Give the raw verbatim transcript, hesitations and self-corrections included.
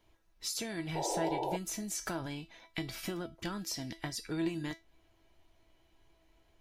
Stern has cited Vincent Scully and Philip Johnson as early mentors.